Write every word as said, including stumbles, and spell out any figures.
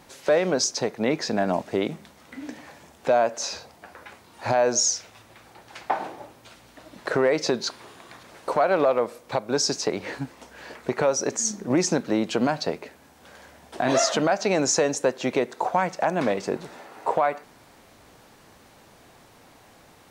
famous techniques in N L P that has created quite a lot of publicity because it's reasonably dramatic. And it's dramatic in the sense that you get quite animated, quite